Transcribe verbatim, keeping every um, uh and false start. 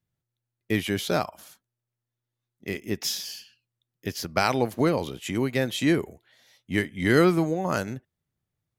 is yourself. It's it's a battle of wills. It's you against you. You're you're the one